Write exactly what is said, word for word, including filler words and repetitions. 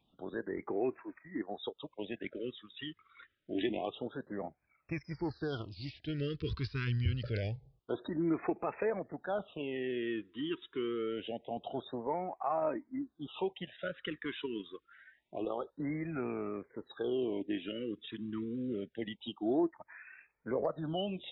poser des gros soucis et vont surtout poser des gros soucis aux générations futures. Qu'est-ce qu'il faut faire justement pour que ça aille mieux, Nicolas ? Ce qu'il ne faut pas faire, en tout cas, c'est dire ce que j'entends trop souvent, ah, il faut qu'il fasse quelque chose. Alors, il, euh, ce serait euh, des gens au-dessus de nous, euh, politiques ou autres. Le roi du monde,